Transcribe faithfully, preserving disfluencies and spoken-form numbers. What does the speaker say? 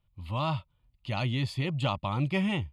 واہ! کیا یہ سیب جاپان کے ہیں؟